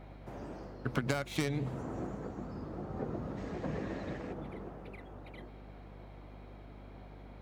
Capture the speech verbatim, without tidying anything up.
The production.